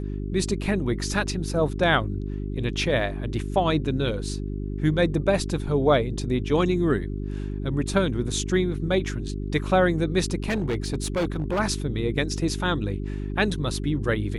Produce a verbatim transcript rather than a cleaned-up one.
Mister Kenwick sat himself down in a chair and defied the nurse, who made the best of her way into the adjoining room and returned with a stream of matrons declaring that Mister Kenwigs had spoken blasphemy against his family and must be raving.